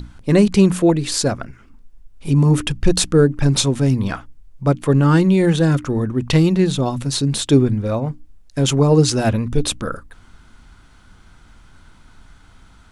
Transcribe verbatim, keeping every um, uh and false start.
In eighteen forty-seven, he moved to Pittsburgh, Pennsylvania, but for nine years afterward retained his office in Steubenville, as well as that in Pittsburgh.